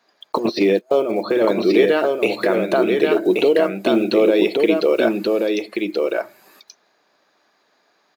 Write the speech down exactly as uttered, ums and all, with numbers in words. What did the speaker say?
Considerada una mujer aventurera, una es mujer cantante, aventurera, locutora, es cantante, pintora, locutora, y escritora. pintora y escritora.